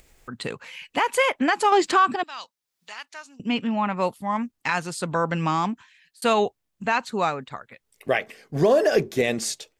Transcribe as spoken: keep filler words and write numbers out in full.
to. That's it. And that's all he's talking about. That doesn't make me want to vote for him as a suburban mom. So that's who I would target. Right. Run against